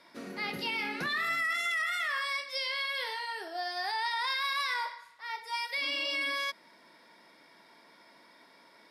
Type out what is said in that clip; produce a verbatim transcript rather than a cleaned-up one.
I can't mind you. I tell you.